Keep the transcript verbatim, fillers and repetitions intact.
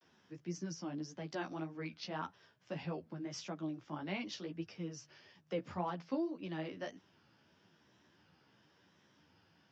with business owners, they don't want to reach out for help when they're struggling financially because they're prideful, you know, that